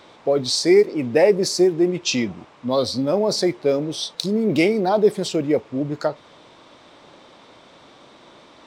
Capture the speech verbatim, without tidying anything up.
pode ser e deve ser demitido. Nós não aceitamos que ninguém na Defensoria Pública